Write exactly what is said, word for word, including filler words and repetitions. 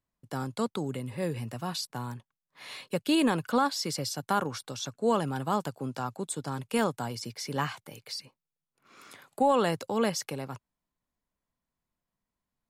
totuuden höyhentä vastaan, ja Kiinan klassisessa tarustossa kuoleman valtakuntaa kutsutaan keltaisiksi lähteiksi. Kuolleet oleskelevat